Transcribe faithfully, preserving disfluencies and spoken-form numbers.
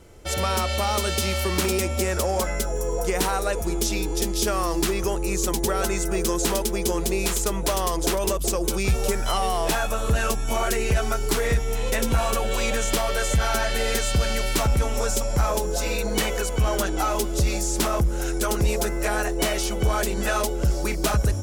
It's my apology for me again, or get high like we Cheech and Chong. We gon' eat some brownies, we gon' smoke, we gon' need some bongs. Roll up so we can all have a little party at my crib, and all the weed is low, that's how it is when you fucking with some O G niggas blowing O G smoke. Don't even gotta ask, you already know. We bout to